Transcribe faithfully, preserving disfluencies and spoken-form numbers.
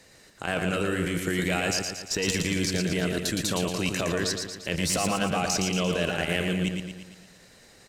I have another review for you guys. Today's review is going to be on the two-tone cleat covers. And if you saw my unboxing, you know that I am going to be